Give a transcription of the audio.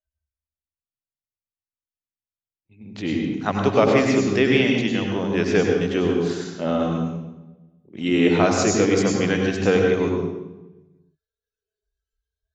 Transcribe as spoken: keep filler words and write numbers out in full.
जी, हम तो काफ़ी सुनते भी हैं इन चीज़ों को जैसे अपने जो अ, ये हास्य कवि सम्मेलन जिस तरह के हो